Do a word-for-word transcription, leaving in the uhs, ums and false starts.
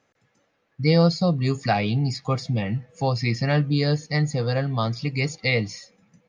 They also brew Flying Scotsman for seasonal beers and several monthly guest ales.